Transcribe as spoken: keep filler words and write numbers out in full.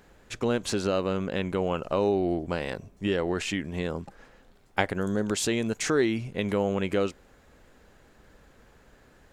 glimpses of him and going, oh, man, yeah, we're shooting him. I can remember seeing the tree and going when he goes